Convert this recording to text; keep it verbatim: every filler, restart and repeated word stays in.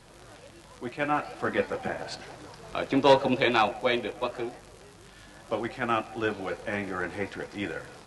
We cannot forget the past. Chúng tôi không thể nào quên được quá khứ. But we cannot live with anger and hatred either.